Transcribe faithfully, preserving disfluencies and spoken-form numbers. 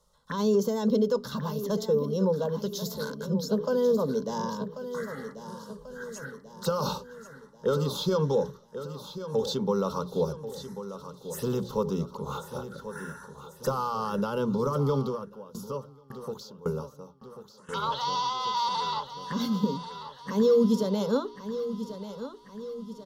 아니 요새 남편이 또 가만히 있어 조용히 뭔가를 또 주섬주섬 꺼내는 겁니다. 자 여기 수영복 혹시 몰라 갖고 왔 슬리퍼도 있고 자 나는 물안경도 갖고 왔어 혹시 몰라서 아니 아니 오기 전에 어? 아니 오기 전에 어? 아니 오기 전에